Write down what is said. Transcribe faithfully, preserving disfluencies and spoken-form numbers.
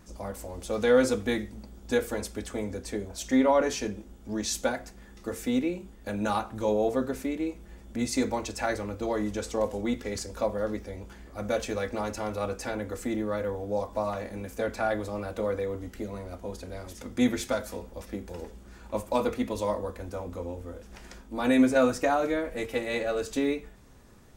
art form. So there is a big difference between the two. Street artists should respect graffiti and not go over graffiti. But you see a bunch of tags on the door, you just throw up a wheat paste and cover everything. I bet you like nine times out of ten a graffiti writer will walk by, and if their tag was on that door, they would be peeling that poster down. But be respectful of people, of other people's artwork, and don't go over it. My name is Ellis Gallagher, aka L S G.